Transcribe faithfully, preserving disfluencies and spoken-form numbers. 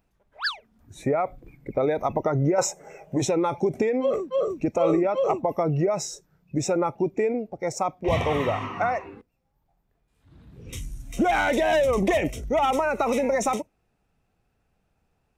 Siap, kita lihat apakah Gias bisa nakutin. Kita lihat apakah Gias bisa nakutin pakai sapu atau enggak. Eh, ya game, game. Wah, mana takutin pakai sapu?